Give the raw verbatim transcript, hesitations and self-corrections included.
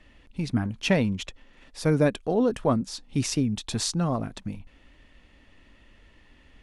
His manner changed, so that all at once he seemed to snarl at me.